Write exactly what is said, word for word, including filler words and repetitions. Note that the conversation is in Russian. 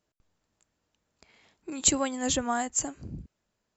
ничего не нажимается